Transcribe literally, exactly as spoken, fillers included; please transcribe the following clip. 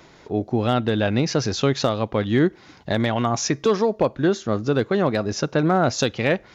au courant de l'année. Ça, c'est sûr que ça n'aura pas lieu. Euh, mais on n'en sait toujours pas plus. Je vais vous dire de quoi, ils ont gardé ça tellement secret.